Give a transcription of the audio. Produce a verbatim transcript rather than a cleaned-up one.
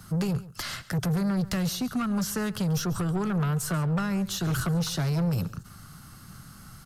B. כתבינו איתי שיקמן מוסר כי הם שוחררו למעצר בית של חמישה ימים.